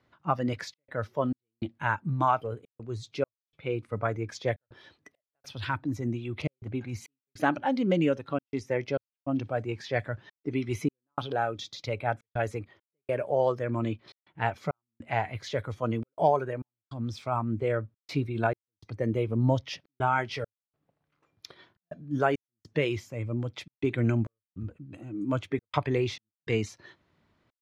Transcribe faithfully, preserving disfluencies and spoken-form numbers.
of an Exchequer funding uh, model. It was just paid for by the Exchequer. That's what happens in the U K, the B B C, for example, and in many other countries, they're just funded by the Exchequer. The B B C is not allowed to take advertising. They get all their money uh, from uh, Exchequer funding. All of their money comes from their T V license, but then they have a much larger license base. They have a much bigger number, much bigger population base